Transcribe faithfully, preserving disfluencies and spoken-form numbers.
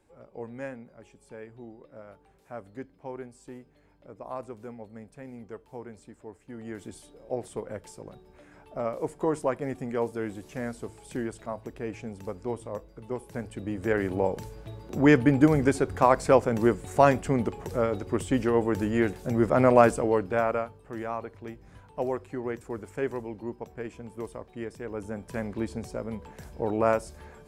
uh, or men, I should say, who uh, have good potency, uh, the odds of them of maintaining their potency for a few years is also excellent. Uh, of course, like anything else, there is a chance of serious complications, but those, are, those tend to be very low. We have been doing this at Cox Health, and we've fine-tuned the, uh, the procedure over the years, and we've analyzed our data periodically. Our cure rate for the favorable group of patients, those are P S A less than ten, Gleason seven or less,